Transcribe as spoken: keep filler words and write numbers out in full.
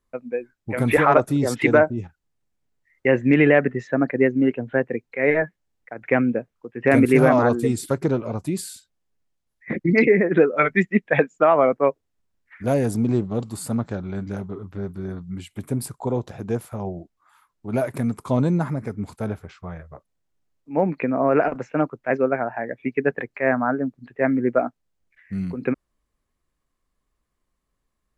كان وكان في في حركه، قراطيس كان في كده بقى. فيها. يا زميلي لعبه السمكه دي يا زميلي كان فيها تركايه، كانت جامده. كنت كان تعمل ايه بقى فيها يا معلم؟ قراطيس، فاكر القراطيس؟ الارتيس دي بتاع السبع بلاطات. لا يا زميلي، برضو السمكة اللي اللي ب... ب... ب... مش بتمسك كرة وتحدفها و... ولا كانت قوانيننا احنا كانت مختلفة شوية بقى. ممكن اه، لا بس انا كنت عايز اقول لك على حاجه في كده تركايه يا معلم. كنت تعمل ايه بقى؟ امم كنت